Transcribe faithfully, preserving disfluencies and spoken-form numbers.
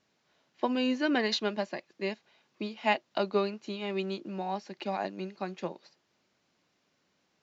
From a user management perspective, we had a growing team and we need more secure admin controls.